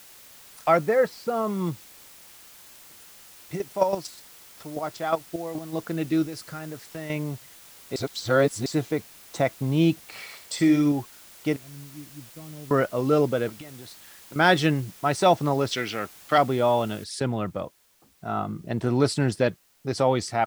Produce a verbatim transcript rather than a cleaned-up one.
are there some pitfalls to watch out for when looking to do this kind of thing? Is there a specific technique to get? You've gone over it a little bit. Again, just imagine myself and the listeners are probably all in a similar boat. Um, and to the listeners that this always happens.